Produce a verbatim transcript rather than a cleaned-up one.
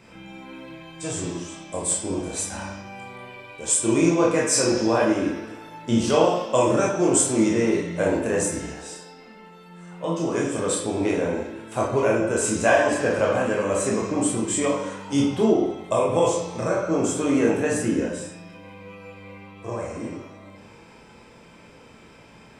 Jesús els contestà: destruïu aquest santuari i jo el reconstruiré en tres dies. Els jueus respongueren: fa quaranta-sis anys que treballen a la seva construcció i tu el vols reconstruir en tres dies. Però ell